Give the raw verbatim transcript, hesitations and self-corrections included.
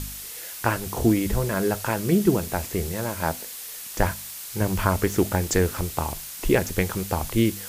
การคุยเท่านั้นและการไม่ด่วนตัดสินเนี่ยแหละครับจะนำพาไปสู่การเจอคำตอบที่อาจจะเป็นคำตอบที่